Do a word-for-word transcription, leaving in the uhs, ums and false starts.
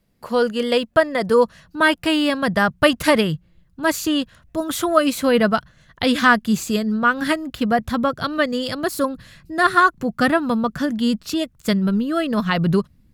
ꯈꯣꯜꯒꯤ ꯂꯩꯄꯟ ꯑꯗꯨ ꯃꯥꯏꯀꯩ ꯑꯃꯗ ꯄꯩꯊꯔꯦ꯫ ꯃꯁꯤ ꯄꯨꯡꯁꯣꯏ ꯁꯣꯏꯔꯕ ꯑꯩꯍꯥꯛꯀꯤ ꯁꯦꯟ ꯃꯥꯡꯍꯟꯈꯤꯕ ꯊꯕꯛ ꯑꯃꯅꯤ ꯑꯃꯁꯨꯡ ꯅꯍꯥꯛꯄꯨ ꯀꯔꯝꯕ ꯃꯈꯜꯒꯤ ꯆꯦꯛ ꯆꯟꯕ ꯃꯤꯑꯣꯏꯅꯣ ꯍꯥꯏꯕꯗꯨ